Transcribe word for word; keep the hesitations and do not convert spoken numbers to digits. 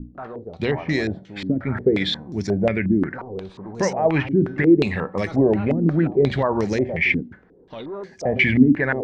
There she is, sucking face with another dude. Bro, I was just dating her. Like, we were one week into our relationship. And she's making out